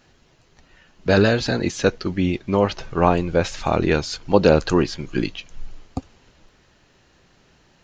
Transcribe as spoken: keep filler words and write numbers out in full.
Bellersen is said to be North Rhine-Westphalia's model tourism village.